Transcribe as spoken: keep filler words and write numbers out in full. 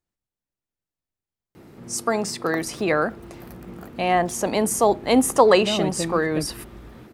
spring screws here and some instal installation no, screws